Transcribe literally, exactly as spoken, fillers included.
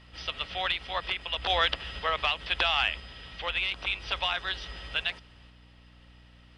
Of the forty-four people aboard were about to die. For the eighteen survivors, the next